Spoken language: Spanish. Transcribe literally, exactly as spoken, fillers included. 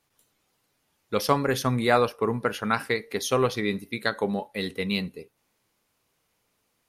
Los hombres son guiados por un personaje que sólo se identifica como "el Teniente".